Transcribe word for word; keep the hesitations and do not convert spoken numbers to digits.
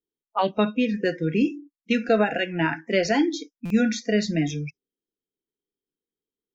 El papir de Torí diu que va regnar tres anys i uns tres mesos.